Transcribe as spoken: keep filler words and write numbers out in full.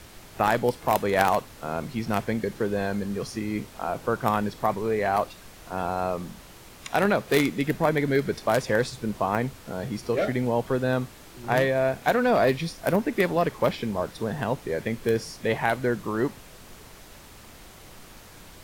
Thibault's probably out. Um, he's not been good for them, and you'll see uh, Furkan is probably out. Um, I don't know. They they could probably make a move, but Tobias Harris has been fine. Uh, he's still yep. shooting well for them. Mm-hmm. I uh, I don't know. I just I don't think they have a lot of question marks when healthy. I think this they have their group.